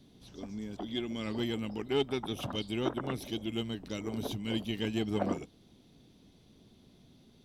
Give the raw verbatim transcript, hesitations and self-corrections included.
Σκονίας. Ο κύριο Μαραβέ για να πονέοντα το συμπατριώτη μας και του λέμε καλό μεσημέρι και καλή εβδομάδα.